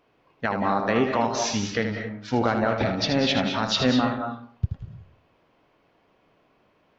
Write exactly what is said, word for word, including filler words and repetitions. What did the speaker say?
油麻地覺士徑附近有停車場泊車嗎？